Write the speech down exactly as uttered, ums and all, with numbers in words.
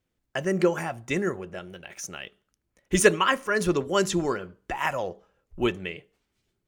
and then go have dinner with them the next night. He said, my friends were the ones who were in battle with me.